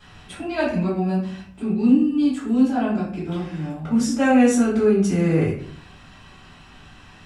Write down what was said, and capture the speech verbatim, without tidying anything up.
총리가 된 걸 보면 좀 운이 좋은 사람 같기도 하고요. 보수당에서도 이제